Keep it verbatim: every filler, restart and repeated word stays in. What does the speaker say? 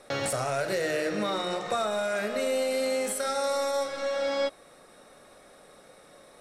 सारे मा पा नी सा